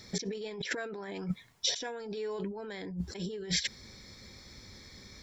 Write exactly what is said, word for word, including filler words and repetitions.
He began trembling, showing the old woman that he was